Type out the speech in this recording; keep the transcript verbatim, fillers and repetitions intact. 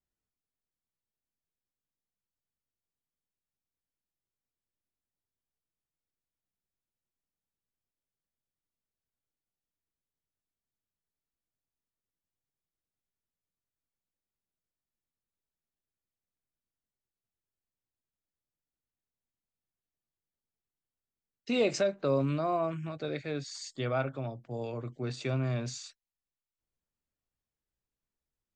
Sí, exacto, no, no te dejes llevar como por cuestiones